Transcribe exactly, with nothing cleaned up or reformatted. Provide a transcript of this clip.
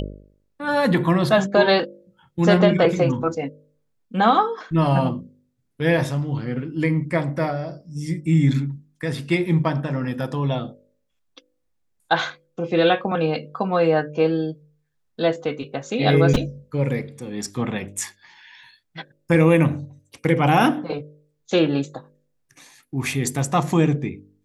Ah, yo conozco Estás con el una amiga setenta y que seis por no. ciento ¿No? No, ve, a esa mujer le encanta i- ir casi que en pantaloneta a todo lado. Ah, prefiere la comodidad, comodidad que el, la estética, ¿sí? ¿Algo Es así? correcto, es correcto. Pero bueno, ¿preparada? Sí, sí, lista. Uy, esta está fuerte.